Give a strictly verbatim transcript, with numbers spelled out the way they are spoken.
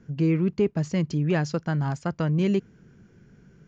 ga-erute pasentị iri asatọ na asatọ n'elekere